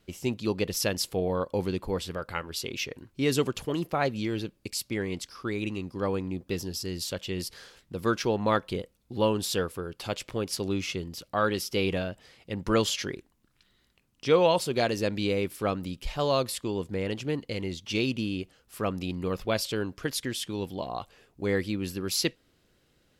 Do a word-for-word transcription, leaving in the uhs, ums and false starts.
I think you'll get a sense for over the course of our conversation. He has over twenty-five years of experience creating and growing new businesses such as the Virtual Market, Loansurfer, Touchpoint Solutions, Artist Data, and Brill Street. Joe also got his M B A from the Kellogg School of Management and his J D from the Northwestern Pritzker School of Law, where he was the recipient